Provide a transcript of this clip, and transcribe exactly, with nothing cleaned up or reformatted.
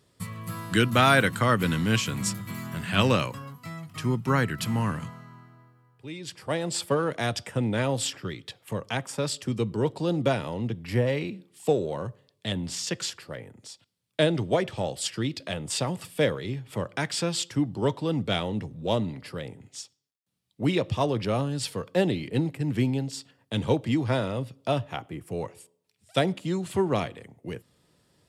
Goodbye to carbon emissions, and hello to a brighter tomorrow. Please transfer at Canal Street for access to the Brooklyn-bound J, four, and six trains, and Whitehall Street and South Ferry for access to Brooklyn-bound one trains. We apologize for any inconvenience and hope you have a happy Fourth. Thank you for riding with